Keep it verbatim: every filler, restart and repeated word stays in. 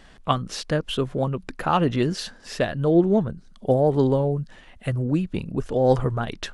On the steps of one of the cottages sat an old woman, all alone and weeping with all her might.